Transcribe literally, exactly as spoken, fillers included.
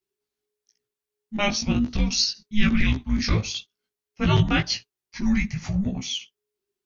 Març ventós i abril plujós, farà el maig florit i fumós.